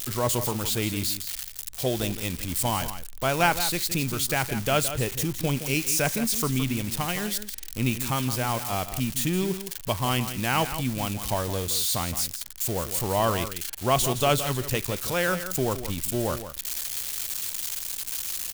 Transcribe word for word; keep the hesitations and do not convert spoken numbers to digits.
George Russell for Mercedes holding in P five. By lap sixteen, Verstappen does pit two point eight seconds for medium tires, and he comes out uh, P two behind now P one Carlos Sainz for Ferrari. Russell does overtake Leclerc for P four.